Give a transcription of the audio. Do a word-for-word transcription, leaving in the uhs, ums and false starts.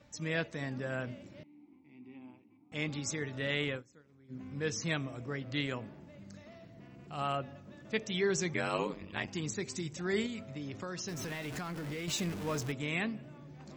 Smith, and uh, and uh, Angie's here today. Uh, certainly we miss him a great deal. Uh, Fifty years ago, in nineteen sixty-three, the First Cincinnati congregation was began.